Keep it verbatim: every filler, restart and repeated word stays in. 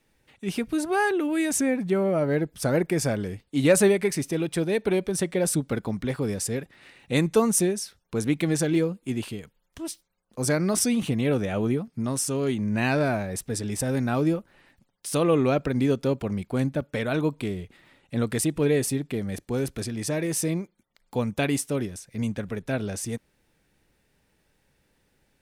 Y dije, pues va, lo voy a hacer yo, a ver, pues a ver qué sale. Y ya sabía que existía el ocho D, pero yo pensé que era súper complejo de hacer. Entonces, pues vi que me salió y dije, pues, o sea, no soy ingeniero de audio, no soy nada especializado en audio, solo lo he aprendido todo por mi cuenta, pero algo que, en lo que sí podría decir que me puedo especializar es en contar historias, en interpretarlas.